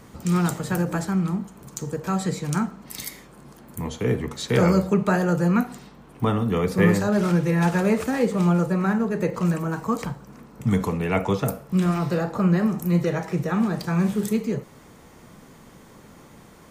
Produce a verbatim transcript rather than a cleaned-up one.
No, las cosas que pasan no. Tú que estás obsesionado. No sé, yo qué sé. Todo es culpa de los demás. Bueno, yo a veces... Tú no sabes dónde tiene la cabeza y somos los demás los que te escondemos las cosas. ¿Me escondí las cosas? No, no te las escondemos, ni te las quitamos, están en su sitio.